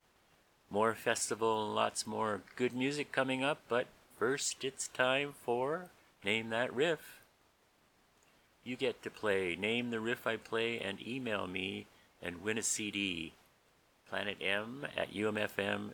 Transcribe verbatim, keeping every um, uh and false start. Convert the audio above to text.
More festival and lots more good music coming up, but first it's time for Name That Riff. You get to play Name the Riff I Play and email me and win a C D. planet m at u m f m